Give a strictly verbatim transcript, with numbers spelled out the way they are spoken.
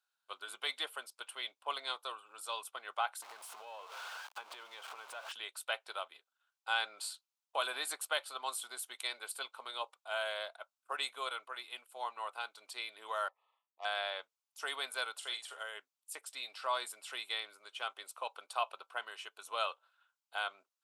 Well, there's a big difference between pulling out those results when your back's against the wall and doing it when it's actually expected of you. And while it is expected of Munster this weekend, they're still coming up uh, a pretty good and pretty informed Northampton team who are uh, three wins out of three, th- or sixteen tries in three games in the Champions Cup and top of the Premiership as well. Um,